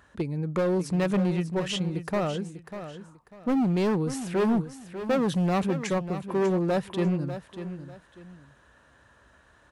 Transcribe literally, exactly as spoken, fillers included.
And the bowls never needed washing because, when the meal was through, there was not a drop of gruel left in them.